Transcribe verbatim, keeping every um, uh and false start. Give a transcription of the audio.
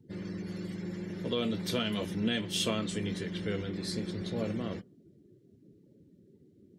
Although in the time of name of science we need to experiment these things and try them out.